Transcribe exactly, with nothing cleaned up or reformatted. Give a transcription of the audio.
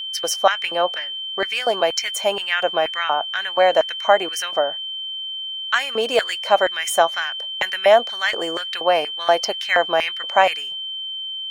was flapping open, revealing my tits hanging out of my bra, unaware that the party was over. I immediately covered myself up, and the man politely looked away while I took care of my impropriety.